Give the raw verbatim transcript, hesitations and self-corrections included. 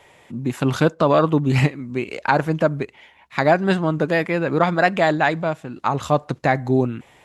بي- في الخطة برضه بي... بي... عارف انت ب... حاجات مش منطقية كده، بيروح مرجع اللعيبة في ال- على الخط بتاع الجون.